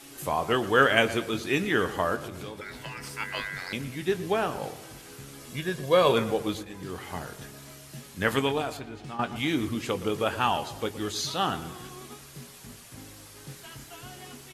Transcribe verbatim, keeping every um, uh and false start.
Father, whereas it was in your heart to build a house, you did well. You did well in what was in your heart. Nevertheless, it is not you who shall build the house, but your son